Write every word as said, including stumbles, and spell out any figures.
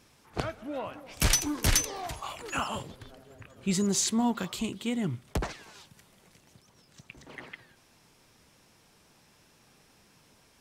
That's one. Oh no. He's in the smoke. I can't get him.